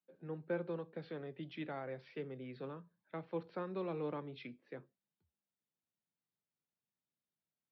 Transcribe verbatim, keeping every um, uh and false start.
non perdono occasione di girare assieme l'isola, rafforzando la loro amicizia.